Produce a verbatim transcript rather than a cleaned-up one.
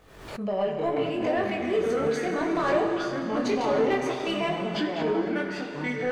Ball को मेरी तरफ इतनी जोर से मत मारो, मुझे चोट लग सकती है।